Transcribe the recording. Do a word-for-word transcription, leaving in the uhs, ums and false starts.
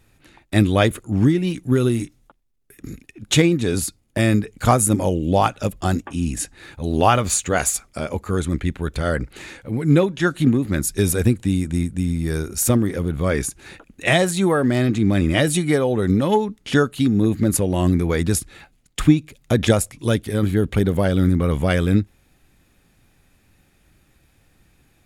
and life really, really changes and causes them a lot of unease. A lot of stress uh, occurs when people retire. No jerky movements is, I think, the the the uh, summary of advice. As you are managing money, and as you get older, no jerky movements along the way. Just tweak, adjust. Like, I don't know if you ever played a violin, about a violin.